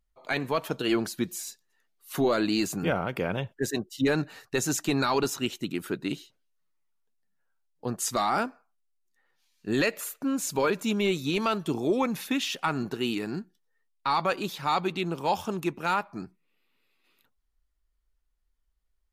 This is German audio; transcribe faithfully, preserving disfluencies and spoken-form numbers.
einen Wortverdrehungswitz vorlesen, ja, gerne, präsentieren. Das ist genau das Richtige für dich. Und zwar, letztens wollte mir jemand rohen Fisch andrehen, aber ich habe den Rochen gebraten.